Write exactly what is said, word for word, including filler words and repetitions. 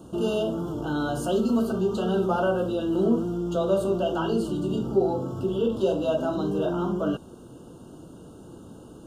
के शहीदी मुसद्दिक चैनल बारह रबीउल नूर चौदह सौ तैंतालीस हिजरी को क्रिएट किया गया था मंजर आम पर।